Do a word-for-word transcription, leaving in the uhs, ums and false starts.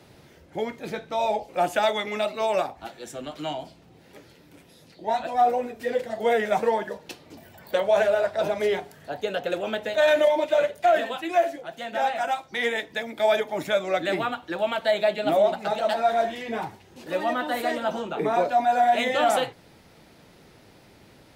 Júntese todas las aguas en una sola. Ah, eso no, no. ¿Cuántos galones tiene Cagüey y el arroyo? Te voy a arreglar la casa mía. Atienda, que le voy a meter. ¿Qué? No voy a meter. ¡Ey, silencio! Atienda. Ya, cara, mire, tengo un caballo con cédula aquí. Le voy a, le voy a matar el gallo en la no, funda. Mátame la gallina. Le voy a matar el gallo en la funda. Mátame la gallina. Entonces.